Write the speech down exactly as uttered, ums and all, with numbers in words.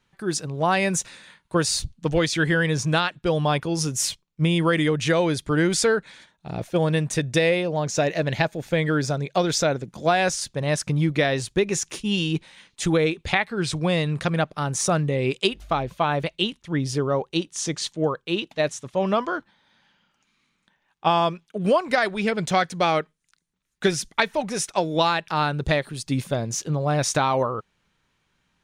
Packers and Lions. Of course, the voice you're hearing is not Bill Michaels. It's me, Radio Joe, as producer. Uh, filling in today alongside Evan Heffelfinger is on the other side of the glass. Been asking you guys biggest key to a Packers win coming up on Sunday. eight five five, eight three zero, eight six four eight. That's the phone number. Um, one guy we haven't talked about, because I focused a lot on the Packers defense in the last hour,